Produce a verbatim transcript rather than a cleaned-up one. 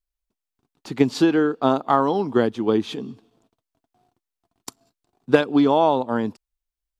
to consider uh, our own graduation that we all are in.